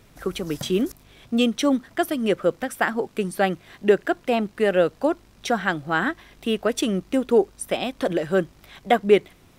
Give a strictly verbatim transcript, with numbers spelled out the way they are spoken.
không trăm mười chín. Nhìn chung, các doanh nghiệp hợp tác xã hộ kinh doanh được cấp tem quy rờ code cho hàng hóa thì quá trình tiêu thụ sẽ thuận lợi hơn. Đặc biệt,